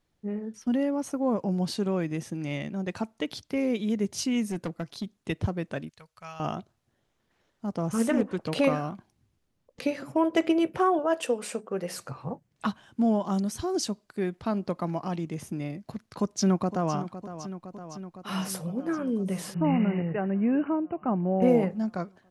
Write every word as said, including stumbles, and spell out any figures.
えーそれはすごい面白いですね。なので買ってきて家でチーズとか切って食べたりとか、あとはあ、でも、スープとけ、か、基本的にパンは朝食ですか？あ、もうあのさん食パンとかもありですね。こ、こっちの方は。こっちの方は。あ、そうなんですそうなんですよ。ね。あの夕飯とかも、ええ、なんか